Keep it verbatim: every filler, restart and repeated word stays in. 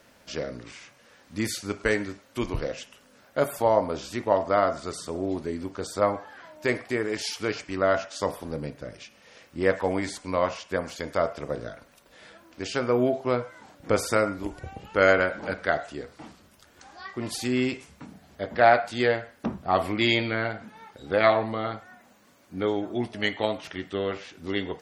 Anos. Disso depende tudo o resto. A fome, as desigualdades, a saúde, a educação têm que ter estes dois pilares que são fundamentais. E é com isso que nós temos tentado trabalhar. Deixando a U C L A, passando para a Cátia. Conheci a Cátia, a Avelina, a Delma, no último encontro de escritores de língua